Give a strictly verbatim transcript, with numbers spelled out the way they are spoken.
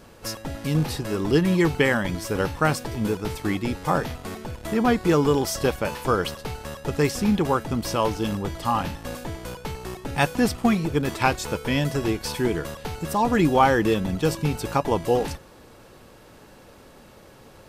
into the linear bearings that are pressed into the three D part. They might be a little stiff at first, but they seem to work themselves in with time. At this point you can attach the fan to the extruder. It's already wired in and just needs a couple of bolts.